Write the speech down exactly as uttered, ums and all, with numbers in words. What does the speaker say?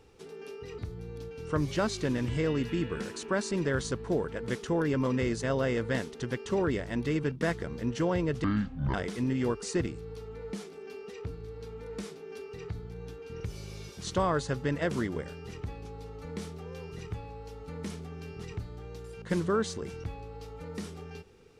From Justin and Hailey Bieber expressing their support at Victoria Monet's L A event to Victoria and David Beckham enjoying a date night in New York City. Stars have been everywhere. Conversely,